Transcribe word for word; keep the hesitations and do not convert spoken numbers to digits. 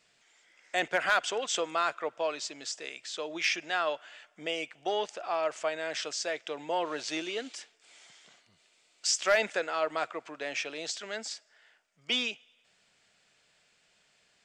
and perhaps also macro policy mistakes. So we should now make both our financial sector more resilient, strengthen our macroprudential instruments, be